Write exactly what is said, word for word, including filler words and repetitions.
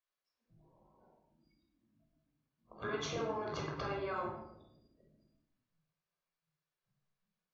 Включи мультик Тайо.